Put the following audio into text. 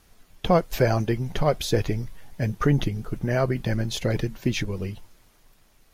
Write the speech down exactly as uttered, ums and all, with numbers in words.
Typefounding, typesetting, and printing could now be demonstrated visually.